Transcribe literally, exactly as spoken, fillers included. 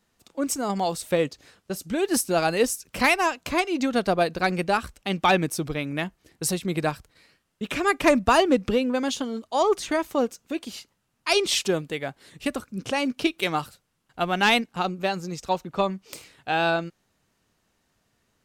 und sind dann nochmal aufs Feld. Das Blödeste daran ist, keiner, kein Idiot hat dabei dran gedacht, einen Ball mitzubringen, ne? Das habe ich mir gedacht. Wie kann man keinen Ball mitbringen, wenn man schon in Old Trafford wirklich einstürmt, Digga? Ich hätte doch einen kleinen Kick gemacht. Aber nein, haben, wären sie nicht drauf gekommen. Ähm...